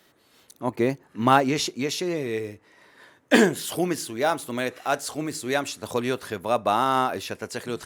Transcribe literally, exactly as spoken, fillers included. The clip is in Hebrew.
אוקיי, מה, יש, יש סכום מסוים, זאת אומרת, עד סכום מסוים שאתה יכול להיות חברה באה, שאתה צריך להיות